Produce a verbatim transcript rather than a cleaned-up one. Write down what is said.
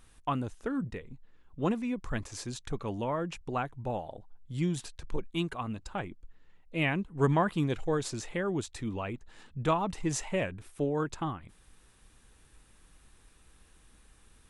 On the third day, one of the apprentices took a large black ball, used to put ink on the type, and, remarking that Horace's hair was too light, daubed his head four times.